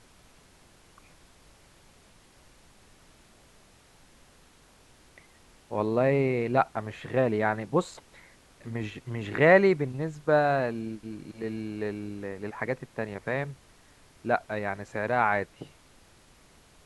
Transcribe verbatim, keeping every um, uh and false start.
والله لا مش غالي يعني. بص، مش مش غالي بالنسبة لل... لل... لل- للحاجات التانية، فاهم؟ لا يعني سعرها عادي.